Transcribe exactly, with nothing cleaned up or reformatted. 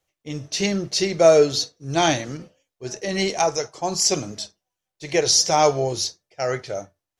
in Tim Tebow's name with any other consonant to get a Star Wars character.